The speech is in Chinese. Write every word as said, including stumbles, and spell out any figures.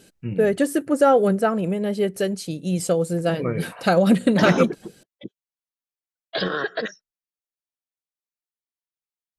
对，嗯，就是不知道文章里面那些珍奇异兽是在对，台湾的哪里。